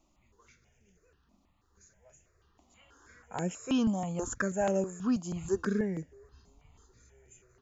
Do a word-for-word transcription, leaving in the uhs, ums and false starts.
афина я сказала выйди из игры